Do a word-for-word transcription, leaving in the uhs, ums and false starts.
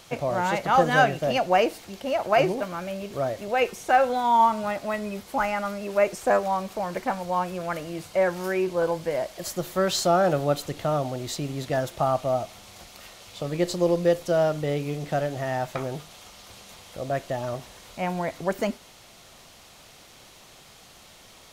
parts. Right. Oh no, you can't waste. You can't waste mm-hmm. them. I mean, you, right. you wait so long when when you plant them. You wait so long for them to come along. You want to use every little bit. It's the first sign of what's to come when you see these guys pop up. So if it gets a little bit uh, big, you can cut it in half and then go back down. And we're we're thinking.